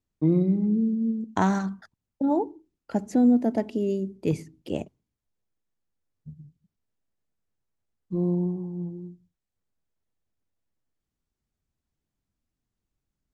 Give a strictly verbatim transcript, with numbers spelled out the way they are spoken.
うーん。あ、カツオカツオのたたきですっけ？うーん。